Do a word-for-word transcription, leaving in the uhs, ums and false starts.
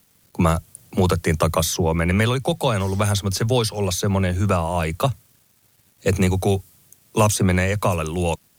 kun mä muutettiin takaisin Suomeen, niin meillä oli koko ajan ollut vähän semmoinen, että se voisi olla semmoinen hyvä aika, että niin kun lapsi menee ekalle luokkaan,